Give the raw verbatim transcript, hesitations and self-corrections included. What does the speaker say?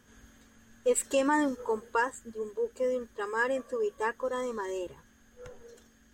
Esquema de un compás de un buque de ultramar en tu bitácora de madera.